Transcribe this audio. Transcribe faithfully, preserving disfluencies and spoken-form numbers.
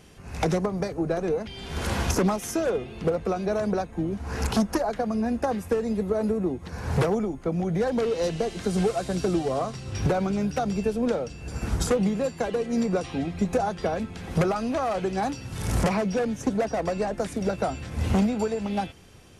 Ancaman beg udara. Semasa pelanggaran berlaku, kita akan menghentam steering kenderaan dulu. Dahulu, kemudian baru airbag tersebut akan keluar dan menghentam kita semula. So, bila keadaan ini berlaku, kita akan melanggar dengan bahagian seat belakang, bahagian atas seat belakang. Ini boleh mengakibatkan